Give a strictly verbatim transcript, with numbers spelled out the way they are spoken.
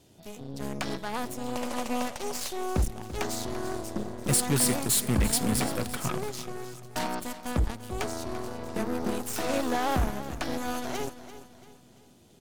Exclusive to spinx music dot com.